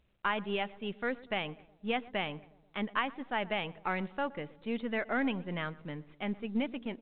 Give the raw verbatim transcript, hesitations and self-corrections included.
I D F C First Bank, Yes Bank, and I C I C I Bank are in focus due to their earnings announcements and significant